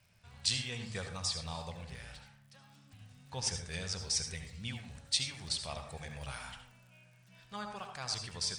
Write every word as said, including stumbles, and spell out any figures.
Dia Internacional da Mulher. Com certeza você tem mil motivos para comemorar. Não é por acaso que você